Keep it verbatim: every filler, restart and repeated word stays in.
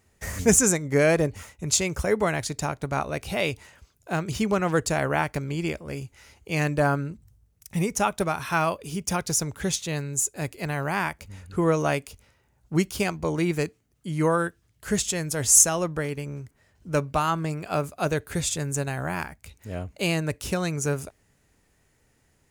this isn't good. And, and Shane Claiborne actually talked about like, hey, um, he went over to Iraq immediately. And, um, and he talked about how he talked to some Christians like, in Iraq mm-hmm. who were like, we can't believe that your Christians are celebrating the bombing of other Christians in Iraq yeah. and the killings of